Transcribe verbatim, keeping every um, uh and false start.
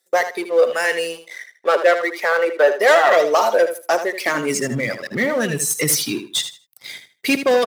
Black people with money, Montgomery County, but there are a lot of other counties in Maryland. Maryland is, is huge. People